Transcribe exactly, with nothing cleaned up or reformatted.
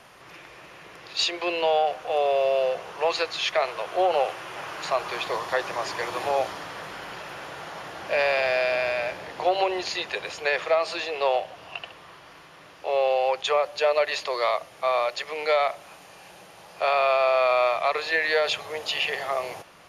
新聞の論説主幹の大野さんという人が書いてますけれども、えー、拷問についてですね、フランス人のジャーナリストがあ自分があアルジェリア植民地批判